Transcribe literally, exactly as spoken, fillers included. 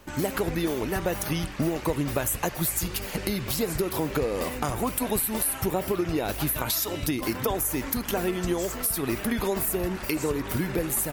l'accordéon, la batterie ou encore une basse acoustique et bien d'autres encore. Un retour aux sources pour Apollonia qui fera chanter et danser toute la Réunion sur les plus grandes scènes et dans les plus belles salles.